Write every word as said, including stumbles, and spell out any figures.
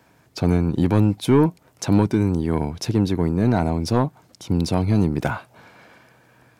저는 이번 주 잠 못 드는 이유 책임지고 있는 아나운서 김정현입니다.